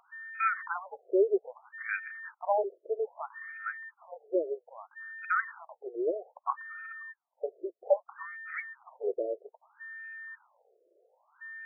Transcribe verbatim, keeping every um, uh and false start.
I want to see you more. I want to see you more. I want to hear you more. I want to live more. I want to keep more. I want to